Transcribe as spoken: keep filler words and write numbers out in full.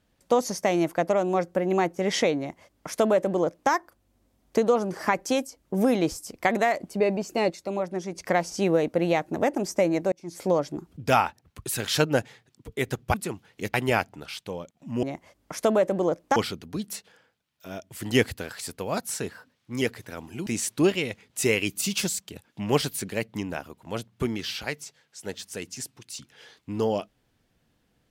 то состояние, в которое он может принимать решения. Чтобы это было так, ты должен хотеть вылезти. Когда тебе объясняют, что можно жить красиво и приятно в этом состоянии, это очень сложно. Да, совершенно это понятно, что чтобы это было так, может быть в некоторых ситуациях некоторым людям эта история теоретически может сыграть не на руку, может помешать, значит, сойти с пути. Но